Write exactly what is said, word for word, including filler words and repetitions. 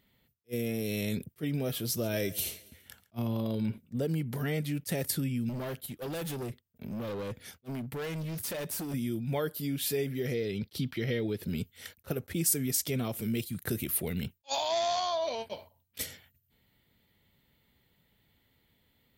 and pretty much was like, um, let me brand you, tattoo you, mark you, allegedly, by the way, let me brand you, tattoo you, mark you, shave your head, and keep your hair with me. Cut a piece of your skin off and make you cook it for me. Oh!